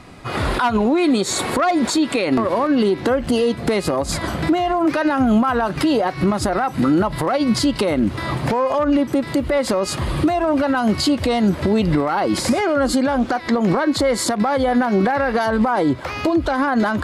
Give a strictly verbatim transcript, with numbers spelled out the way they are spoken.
Ang Winnie's Fried Chicken for only thirty-eight pesos, meron ka ng malaki at masarap na fried chicken. For only fifty pesos, meron ka ng chicken with rice. Meron na silang tatlong branches sa bayan ng Daraga Albay. Puntahan ang